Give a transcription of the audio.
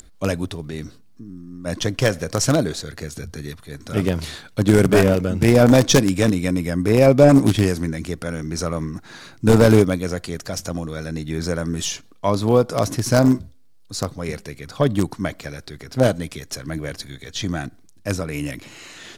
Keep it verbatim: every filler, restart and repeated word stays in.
a legutóbbi meccsen kezdett. Azt hiszem először kezdett egyébként. A, igen. A Győrben. bé el-ben. bé el meccsen, igen, igen, igen, bé el-ben, úgyhogy ez mindenképpen önbizalom növelő, meg ez a két Kastamonu elleni győzelem is az volt. Azt hiszem, a szakmai értékét hagyjuk, meg kellett őket verni, kétszer megvertük őket simán. Ez a lényeg.